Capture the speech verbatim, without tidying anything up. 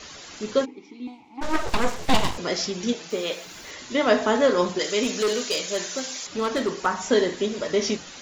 Because actually, you was fat, but she did that. Then my father was like very blur look at her because he wanted to pass her the thing, but then she